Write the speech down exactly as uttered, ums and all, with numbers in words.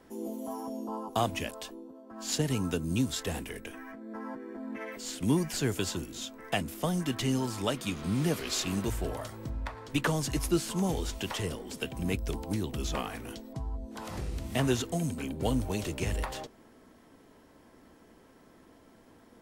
Object, setting the new standard. Smooth surfaces and fine details like you've never seen before. Because it's the smallest details that make the real design. And there's only one way to get it.